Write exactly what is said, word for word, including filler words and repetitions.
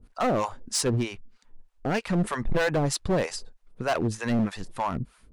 "Oh," said he, "I come from Paradise Place," for that was the name of his farm.